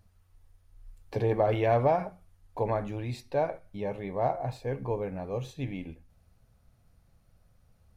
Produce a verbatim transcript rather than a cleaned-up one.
Treballava com a jurista i arribà a ser governador civil.